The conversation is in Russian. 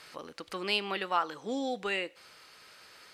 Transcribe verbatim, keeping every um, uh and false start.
Тобто вони їм малювали губи,